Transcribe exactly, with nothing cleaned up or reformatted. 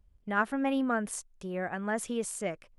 Not for many months, dear, unless he is sick.